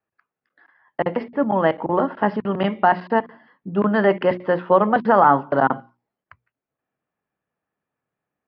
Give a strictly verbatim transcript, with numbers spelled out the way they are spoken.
Aquesta molècula fàcilment passa d'una d'aquestes formes a l'altra.